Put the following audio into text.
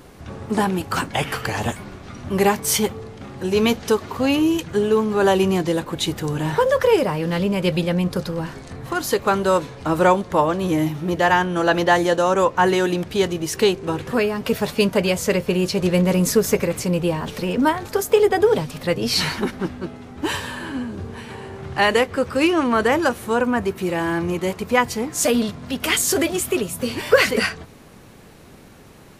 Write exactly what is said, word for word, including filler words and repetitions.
Dammi qua. Ecco, cara. Grazie. Li metto qui, lungo la linea della cucitura. Quando creerai una linea di abbigliamento tua? Forse quando avrò un pony e mi daranno la medaglia d'oro alle Olimpiadi di skateboard. Puoi anche far finta di essere felice di vendere insulse creazioni di altri, ma il tuo stile da dura ti tradisce. Ed ecco qui un modello a forma di piramide. Ti piace? Sei il Picasso degli stilisti. Guarda. Sì.